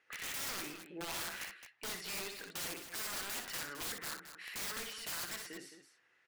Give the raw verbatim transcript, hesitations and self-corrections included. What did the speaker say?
Ferry Wharf is used by Parramatta River Ferry Services.